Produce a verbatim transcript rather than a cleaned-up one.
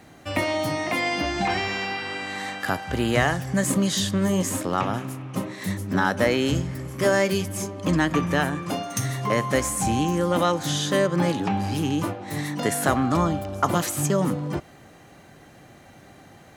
Как приятно смешны слова, надо их говорить иногда. Это сила волшебной любви, ты со мной обо всем